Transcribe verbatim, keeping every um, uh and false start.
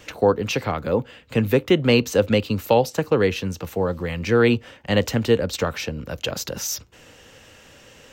Court in Chicago convicted Mapes of making false declarations before a grand jury and attempted obstruction of justice.